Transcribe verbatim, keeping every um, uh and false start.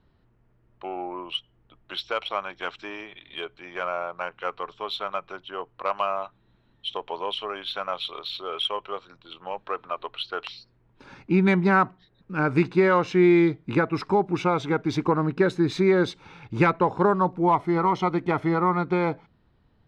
που πιστέψανε και αυτοί, γιατί για να, να κατορθώσει ένα τέτοιο πράγμα στο ποδόσφαιρο ή σε, ένα, σε, σε όποιο αθλητισμό πρέπει να το πιστέψει. Είναι μια δικαίωση για τους κόπους σας, για τις οικονομικές θυσίες, για το χρόνο που αφιερώσατε και αφιερώνετε